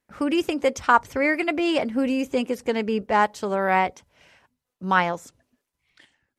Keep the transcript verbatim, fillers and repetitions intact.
who do you think the top three are going to be, and who do you think is going to be Bachelorette Miles?